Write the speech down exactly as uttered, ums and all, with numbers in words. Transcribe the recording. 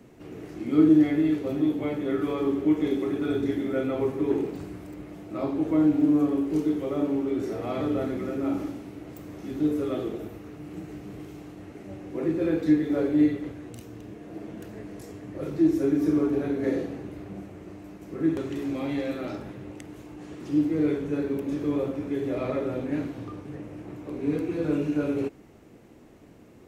ಯೋಜನೆಯಡಿ ಒಂದು ಪಾಯಿಂಟ್ ಎರಡು ಆರು ಕೋಟಿ ಪಡಿತರ ಚೀಟಿಗಳನ್ನು ಒಟ್ಟು ನಾಲ್ಕು ಪಾಯಿಂಟ್ ಮೂರು ನಾಲ್ಕು ಕೋಟಿ ಫಲಾನುಭವಿಗಳಿಗೆ ಆಹಾರ ಧಾನ್ಯಗಳನ್ನು ವಿತರಿಸಲಾಗುತ್ತದೆ. ಪಡಿತರ ಚೀಟಿಗಾಗಿ ಅರ್ಜಿ ಸಲ್ಲಿಸಿರುವ ದಿನಕ್ಕೆ ಪಡಿತತಿ ಮಾಯಾನ ಜಿಪಿಎಲ್ ಅರ್ಜಿದಾರರಿಗೆ ಉಚಿತವಾದ ಹತ್ತು ಕೆಜಿ ಆಹಾರ ಧಾನ್ಯ, ಎಪಿಎಲ್ ಅರ್ಜಿದಾರರಿಗೆ